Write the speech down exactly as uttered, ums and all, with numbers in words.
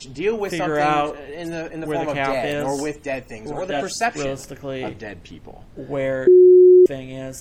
deal with something in the in the form the of dead, is, or with dead things, or, or the perception of dead people. Where thing is.